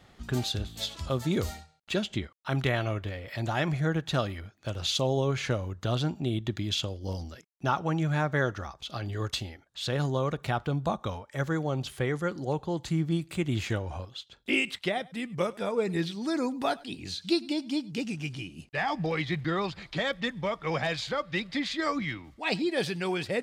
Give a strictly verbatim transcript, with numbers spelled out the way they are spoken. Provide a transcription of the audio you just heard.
consists of you, just you. I'm Dan O'Day, and I'm here to tell you that a solo show doesn't need to be so lonely. Not when you have airdrops on your team. Say hello to Captain Bucko, everyone's favorite local T V kiddie show host. It's Captain Bucko and his little buckies. Gig, gig, gig, gig, gig, gig. Now, boys and girls, Captain Bucko has something to show you. Why, he doesn't know his head